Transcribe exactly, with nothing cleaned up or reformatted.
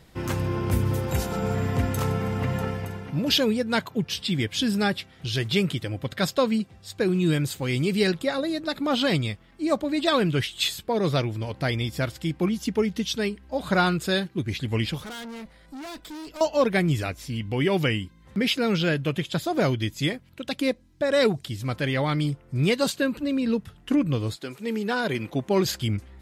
Muszę jednak uczciwie przyznać, że dzięki temu podcastowi spełniłem swoje niewielkie, ale jednak marzenie i opowiedziałem dość sporo zarówno o tajnej carskiej policji politycznej, ochrance lub jeśli wolisz ochranie, jak i o organizacji bojowej. Myślę, że dotychczasowe audycje to takie perełki z materiałami niedostępnymi lub trudno dostępnymi na rynku polskim.